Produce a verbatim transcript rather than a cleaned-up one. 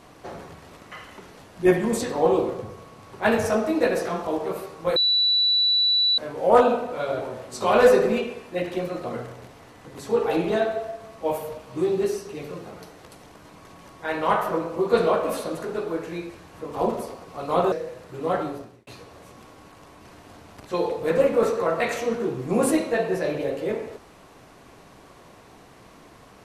We have used it all over. And it's something that has come out of, well, all uh, scholars agree that it came from Tamil. This whole idea of doing this came from Tamil. And not from, because a lot of Sanskrita poetry from out or northern do not use it. So whether it was contextual to music that this idea came,